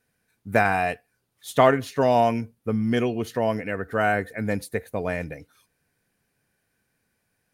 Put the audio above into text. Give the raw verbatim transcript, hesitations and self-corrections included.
that started strong, the middle was strong, it never drags, and then sticks the landing.